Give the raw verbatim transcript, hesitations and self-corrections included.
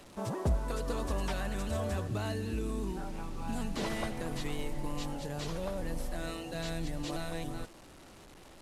Eu tô com gana, eu não me abalo. Não tenta vir contra a oração da minha mãe.